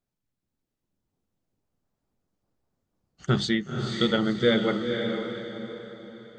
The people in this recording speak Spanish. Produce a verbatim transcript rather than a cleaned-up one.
Sí, totalmente de acuerdo.